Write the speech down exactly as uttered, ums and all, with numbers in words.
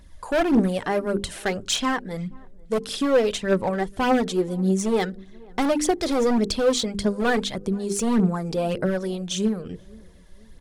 Accordingly, I wrote to Frank Chapman, the curator of ornithology of the museum, and accepted his invitation to lunch at the museum one day early in June.